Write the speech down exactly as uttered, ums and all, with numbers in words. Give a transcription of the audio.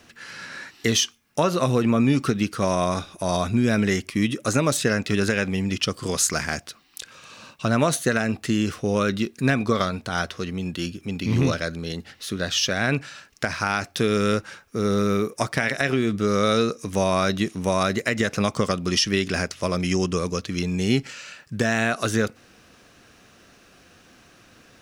És az, ahogy ma működik a, a műemlékügy, az nem azt jelenti, hogy az eredmény mindig csak rossz lehet, hanem azt jelenti, hogy nem garantált, hogy mindig, mindig uh-huh. jó eredmény szülessen, tehát ö, ö, akár erőből, vagy, vagy egyetlen akaratból is végig lehet valami jó dolgot vinni, de azért